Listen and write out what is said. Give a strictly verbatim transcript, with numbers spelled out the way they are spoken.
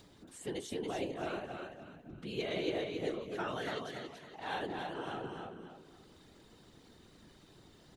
finishing my uh, B A at Yale College, and um,